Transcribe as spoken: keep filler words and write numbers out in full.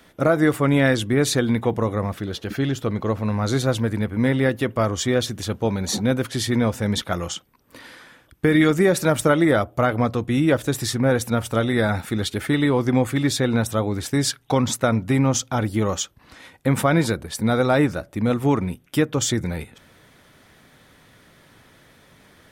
Ραδιοφωνία Ες Μπι Ες, ελληνικό πρόγραμμα, φίλες και φίλοι. Στο μικρόφωνο μαζί σας με την επιμέλεια και παρουσίαση της επόμενης συνέντευξης είναι ο Θέμης Καλός. Περιοδεία στην Αυστραλία. Πραγματοποιεί αυτές τις ημέρες στην Αυστραλία, φίλες και φίλοι, ο δημοφιλής Έλληνας τραγουδιστής Κωνσταντίνος Αργυρός. Εμφανίζεται στην Αδελαΐδα, τη Μελβούρνη και το Σίδνεϊ.